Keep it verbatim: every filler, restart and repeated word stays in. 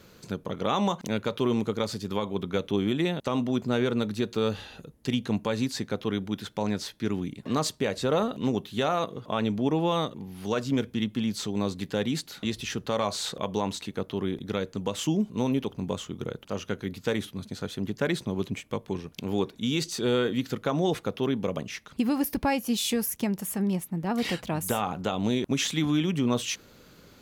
Программа, которую мы как раз эти два года готовили. Там будет, наверное, где-то три композиции, которые будут исполняться впервые. Нас пятеро. Ну вот я, Аня Бурова, Владимир Перепелица у нас гитарист. Есть еще Тарас Обламский, который играет на басу. Но он не только на басу играет. Так же, как и гитарист у нас не совсем гитарист, но об этом чуть попозже. Вот. И есть э, Виктор Камолов, который барабанщик. И вы выступаете еще с кем-то совместно, да, в этот раз? Да, да. Мы, мы счастливые люди. У нас